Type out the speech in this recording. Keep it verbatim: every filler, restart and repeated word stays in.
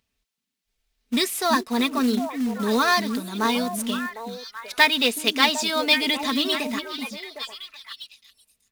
ルッソは子猫にノワールと名前をつけ、二人で世界中を巡る旅に出た。